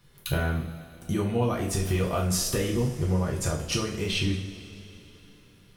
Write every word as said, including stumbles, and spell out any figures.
Um, you're more likely to feel unstable. You're more likely to have joint issues.